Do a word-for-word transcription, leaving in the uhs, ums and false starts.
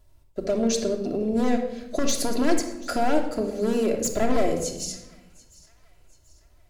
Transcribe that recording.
Потому что вот мне хочется узнать, как вы справляетесь.